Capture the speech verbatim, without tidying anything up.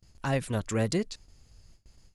I've not read it.